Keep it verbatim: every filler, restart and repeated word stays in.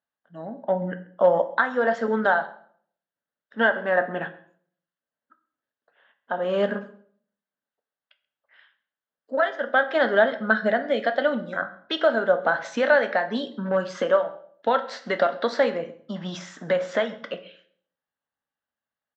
¿No? O un o ay, o la segunda. No, la primera, la primera. A ver. ¿Cuál es el parque natural más grande de Cataluña? Picos de Europa, Sierra de Cadí, Moixeró, Ports de Tortosa y de y Bis- Beceite.